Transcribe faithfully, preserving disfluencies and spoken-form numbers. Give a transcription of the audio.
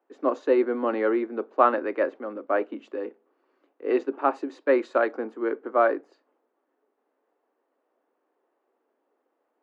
It's not saving money or even the planet that gets me on the bike each day. It is the passive space cycling to work provides.